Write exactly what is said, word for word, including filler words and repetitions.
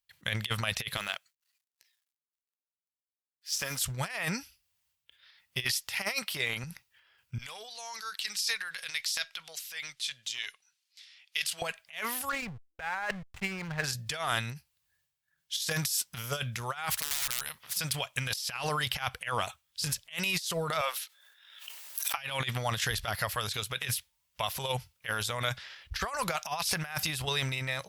and give my take on that. Since when is tanking no longer considered an acceptable thing to do? It's what every bad team has done since the draft lottery, since what, in the salary cap era, since any sort of, I don't even want to trace back how far this goes, but it's Buffalo, Arizona. Toronto got Austin Matthews, William